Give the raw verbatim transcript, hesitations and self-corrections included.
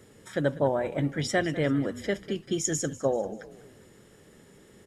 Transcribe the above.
for the boy and presented him with fifty pieces of gold.